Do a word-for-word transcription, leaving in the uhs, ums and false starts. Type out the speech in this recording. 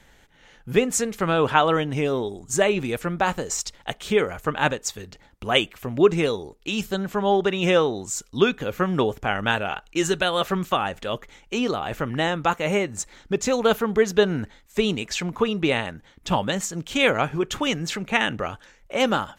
Vincent from O'Halloran Hill, Xavier from Bathurst, Akira from Abbotsford, Blake from Woodhill, Ethan from Albany Hills, Luca from North Parramatta, Isabella from Five Dock, Eli from Nambucca Heads, Matilda from Brisbane, Phoenix from Queanbeyan, Thomas and Kira, who are twins from Canberra, Emma